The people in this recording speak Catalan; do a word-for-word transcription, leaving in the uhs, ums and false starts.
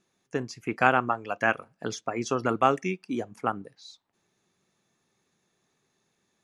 S'intensificar amb Anglaterra, els països del Bàltic i amb Flandes.